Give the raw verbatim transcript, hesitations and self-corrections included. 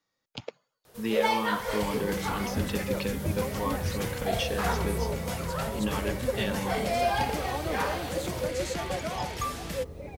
The airline forwarded a refund certificate for flights where code shares with United Airlines.